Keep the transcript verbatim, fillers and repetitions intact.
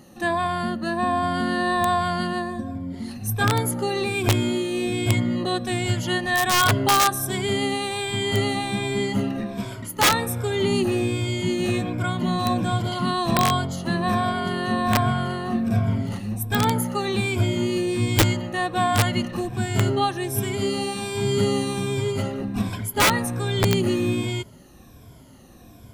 тебе стань з колін, бо ти вже не раб, а син. Стань з колін, промов до Бога, Отче. Стань з колін, тебе відкупив Божий син. Стань з колін.